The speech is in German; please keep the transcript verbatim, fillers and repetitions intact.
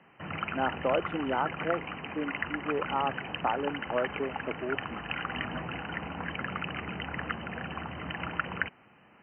Nach deutschem Jagdrecht sind diese Art Fallen heute verboten.